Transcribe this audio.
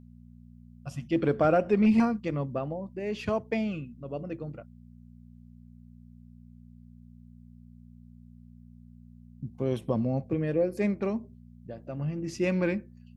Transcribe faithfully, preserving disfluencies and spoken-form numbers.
Así que prepárate, mija, que nos vamos de shopping, nos vamos de compra. Pues vamos primero al centro, ya estamos en diciembre,